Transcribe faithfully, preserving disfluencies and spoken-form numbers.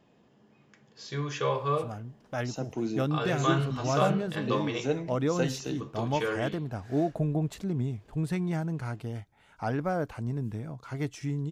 연대 도와주면서 어려운 시기 넘어가야 됩니다. 오공공칠 님이 동생이 하는 가게 알바 다니는데요. 가게 주인이